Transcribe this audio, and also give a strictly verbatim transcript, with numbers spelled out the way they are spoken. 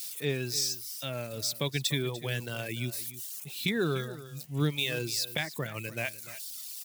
is uh, spoken to when uh, you hear Rumia's background and that